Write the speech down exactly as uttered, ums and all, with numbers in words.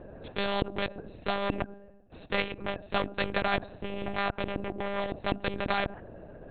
filled with some statement, something that I've seen happen in the world, something that I've